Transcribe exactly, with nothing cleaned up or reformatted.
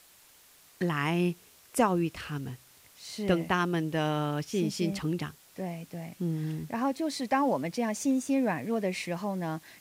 来教育他们，是等他们的信心成长。对对，嗯，然后就是当我们这样信心软弱的时候呢，